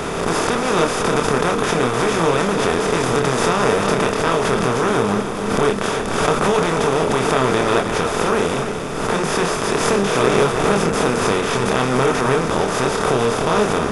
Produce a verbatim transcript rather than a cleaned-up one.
The stimulus to the production of visual images is the desire to get out of the room, which, according to what we found in Lecture three, consists essentially of present sensations and motor impulses caused by them.